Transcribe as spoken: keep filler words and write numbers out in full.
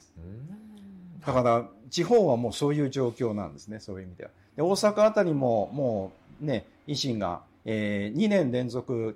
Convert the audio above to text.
だから地方はもうそういう状況なんですね、そういう意味では。で、大阪あたりももうね、維新が、えー、にねん連続